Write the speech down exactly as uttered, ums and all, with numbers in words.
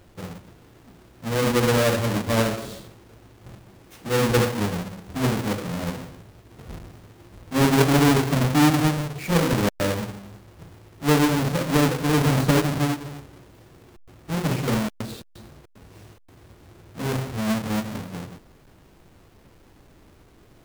Lord, whether I have hearts, Lord, let them heal the broken heart. Lord, whether there is confusion, show the way. Whether there is uncertainty, give assurance. Lord,